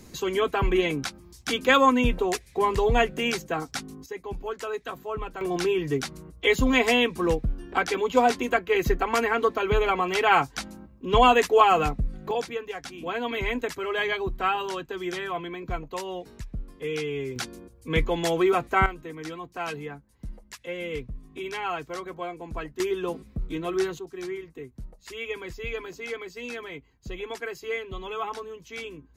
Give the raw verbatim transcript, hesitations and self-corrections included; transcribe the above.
soñó también. Y qué bonito cuando un artista se comporta de esta forma tan humilde. Es un ejemplo a que muchos artistas que se están manejando tal vez de la manera no adecuada, copien de aquí. Bueno, mi gente, espero les haya gustado este video. A mí me encantó. Eh, me conmoví bastante, me dio nostalgia. Eh, y nada, espero que puedan compartirlo. Y no olviden suscribirte. Sígueme, sígueme, sígueme, sígueme. Seguimos creciendo, no le bajamos ni un chin.